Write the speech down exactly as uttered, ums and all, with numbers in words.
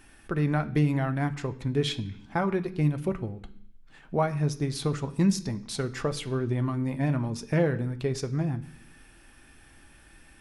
liberty not being our natural condition, how did it gain a foothold? Why has the social instinct so trustworthy among the animals erred in the case of man?